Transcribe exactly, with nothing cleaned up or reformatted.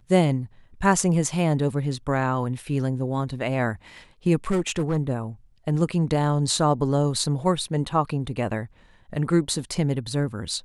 Then, passing his hand over his brow and feeling the want of air, he approached a window, and looking down saw below some horsemen talking together, and groups of timid observers.